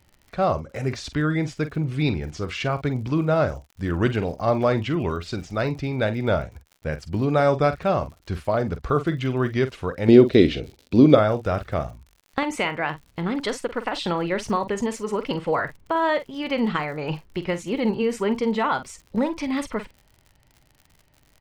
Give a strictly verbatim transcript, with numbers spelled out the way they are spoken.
Come and experience the convenience of shopping Blue Nile, the original online jeweler since nineteen ninety-nine. That's Blue Nile dot com to find the perfect jewelry gift for any occasion. Blue Nile dot com. I'm Sandra, and I'm just the professional your small business was looking for. But you didn't hire me because you didn't use LinkedIn Jobs. LinkedIn has prof-